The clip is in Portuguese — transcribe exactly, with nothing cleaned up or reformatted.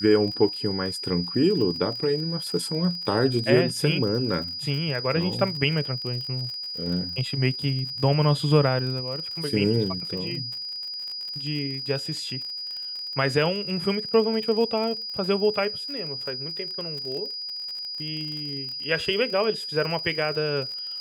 ver um pouquinho mais tranquilo, dá pra ir numa sessão à tarde, dia é, de sim. semana. Sim, agora então... a gente tá bem mais tranquilo. A gente, não... é. a gente meio que doma nossos horários agora, fica sim, bem fácil então... de, de, de assistir. Mas é um, um filme que provavelmente vai voltar, fazer eu voltar a ir pro cinema. Faz muito tempo que eu não vou. E, e achei legal, eles fizeram uma pegada